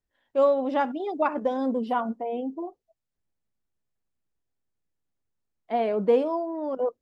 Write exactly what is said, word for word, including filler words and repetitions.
Eu já vinha guardando já há um tempo. É, eu dei um.